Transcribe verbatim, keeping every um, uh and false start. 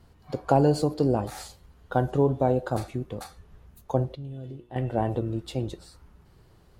The colors of the lights, controlled by a computer, continually and randomly changes.